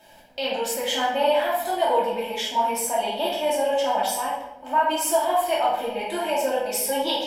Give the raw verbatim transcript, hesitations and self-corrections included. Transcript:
امروز سه‌شنبه هفتم اردیبهشت ماه سال هزار و چهارصد و بیست و هفتم آپریل دو هزار و بیست و یک